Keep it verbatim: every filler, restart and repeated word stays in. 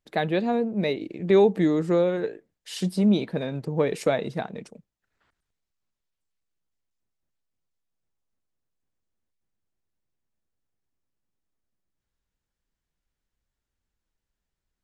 感觉他们每溜，比如说十几米，可能都会摔一下那种。